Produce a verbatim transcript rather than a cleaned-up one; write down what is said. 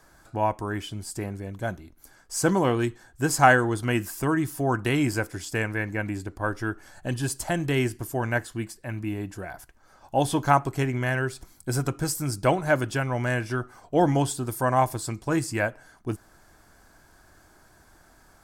Operations Stan Van Gundy. Similarly, this hire was made thirty-four days after Stan Van Gundy's departure and just ten days before next week's N B A draft. Also complicating matters is that the Pistons don't have a general manager or most of the front office in place yet, with